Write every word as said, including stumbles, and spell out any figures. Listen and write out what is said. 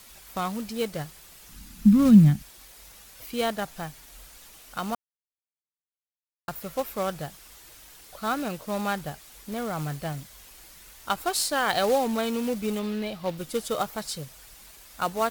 fa hodie da bronya fiada pa ama afefofro da kwame nkroma da ne Ramadan afasha ewo oman no mu binom ne hobechocho afache abo